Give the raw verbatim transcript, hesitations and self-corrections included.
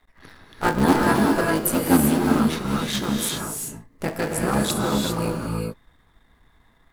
Однако подойти ко мне не нашел шанса, так как знал, что это мой